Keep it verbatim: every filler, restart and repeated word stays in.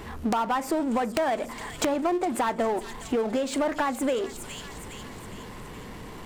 Babaso Waddar, Jaywant Jadhav, Yogeshwar Kajwe,